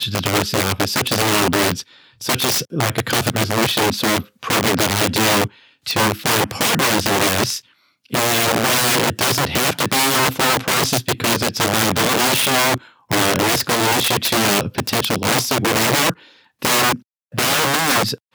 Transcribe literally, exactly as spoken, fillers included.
to the diversity office, such as animal breeds, such as like a conflict resolution sort of program that I do to find partners in this. And while it doesn't have to be a formal process because it's a liability issue or an escalating issue to a potential lawsuit, whatever, then by all means,